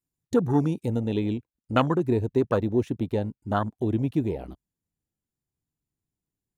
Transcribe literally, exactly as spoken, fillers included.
ഒറ്റഭൂമി എന്ന നിലയിൽ നമ്മുടെ ഗ്രഹത്തെ പരിപോഷിപ്പിക്കാൻ നാം ഒരുമിക്കുകയാണ്.